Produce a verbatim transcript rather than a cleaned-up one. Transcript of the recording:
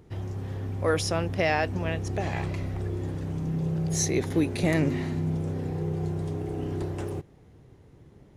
or sun pad when it's back. Let's see if we can